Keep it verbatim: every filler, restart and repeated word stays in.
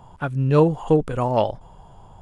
I've no hope at all.